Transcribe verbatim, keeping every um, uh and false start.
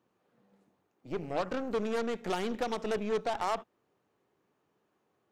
ये मॉडर्न दुनिया में क्लाइंट का मतलब ये होता है आप